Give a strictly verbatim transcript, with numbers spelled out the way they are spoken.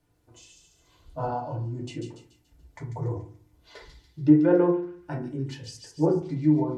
uh, on YouTube to grow. Develop an interest. What do you want